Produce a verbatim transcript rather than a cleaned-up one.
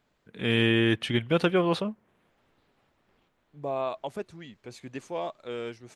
Et tu gagnes bien ta vie en faisant ça? Bah, en fait, oui, parce que des fois, euh, je me